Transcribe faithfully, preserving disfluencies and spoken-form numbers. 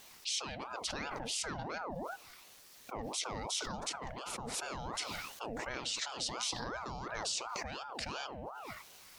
是我才是我。求求求你 fulfilled. Christ has a son, a secret.